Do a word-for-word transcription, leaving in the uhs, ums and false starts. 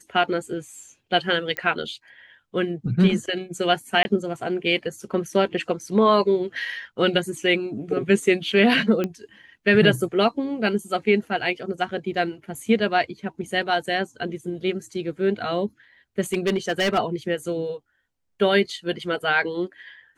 Partners ist lateinamerikanisch. Und mhm. die sind, so was Zeiten, sowas angeht, ist, du kommst heute, ich kommst du morgen. Und das ist deswegen so ein bisschen schwer. Und wenn wir das so blocken, dann ist es auf jeden Fall eigentlich auch eine Sache, die dann passiert. Aber ich habe mich selber sehr an diesen Lebensstil gewöhnt auch. Deswegen bin ich da selber auch nicht mehr so deutsch, würde ich mal sagen.